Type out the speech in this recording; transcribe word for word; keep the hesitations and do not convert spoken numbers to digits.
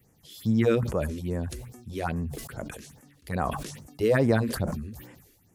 hier bei mir Jan Köppen. Genau, der Jan Köppen,